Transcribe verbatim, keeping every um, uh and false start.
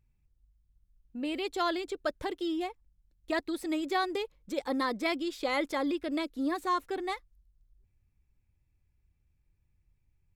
मेरे चौलें च पत्थर की ऐ? क्या तुस नेईं जानदे जे अनाजै गी शैल चाल्ली कन्नै कि'यां साफ करना ऐ?